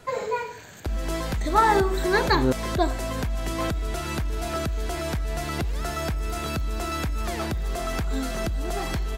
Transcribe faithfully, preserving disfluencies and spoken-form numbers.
Давай, надо? Да.